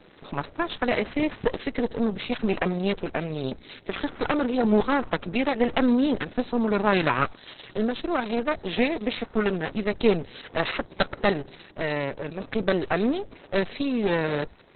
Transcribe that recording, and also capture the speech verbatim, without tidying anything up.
خمسطاش على اساس فكره انه باش يحمي الامنيات والامنيين. في الحقيقه الامر هي مغالطه كبيره للامنيين انفسهم وللراي العام. المشروع هذا جاء باش يقول لنا اذا كان حد تقتل من قبل الامني في